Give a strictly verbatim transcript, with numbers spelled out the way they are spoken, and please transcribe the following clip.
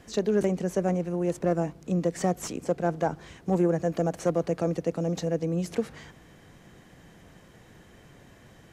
Jeszcze duże zainteresowanie wywołuje sprawa indeksacji. Co prawda mówił na ten temat w sobotę Komitet Ekonomiczny Rady Ministrów.